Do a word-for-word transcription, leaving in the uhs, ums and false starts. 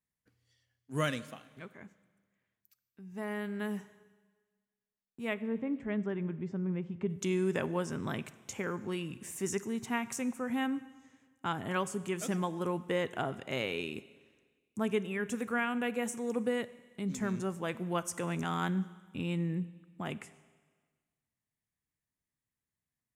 Running fine. Okay. Then, yeah, because I think translating would be something that he could do that wasn't, like, terribly physically taxing for him. Uh, it also gives okay. him a little bit of a, like, an ear to the ground, I guess, a little bit, in mm-hmm. terms of, like, what's going on in, like,